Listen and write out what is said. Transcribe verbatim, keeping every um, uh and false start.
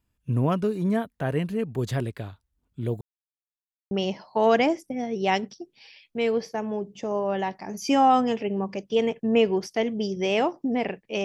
ᱱᱚᱶᱟ ᱫᱚ ᱤᱧᱟᱹᱜ ᱛᱟᱨᱮᱱ ᱨᱮ ᱵᱳᱡᱷᱟ ᱞᱮᱠᱟ ᱾ ᱞᱚᱜᱚ Mejores de Daddy Yankee. Me gusta mucho la canción, el ritmo que tiene. Me gusta el video. Me, eh,